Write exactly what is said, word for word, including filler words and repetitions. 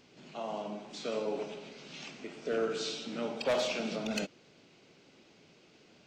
Um, so if there's no questions, I'm going to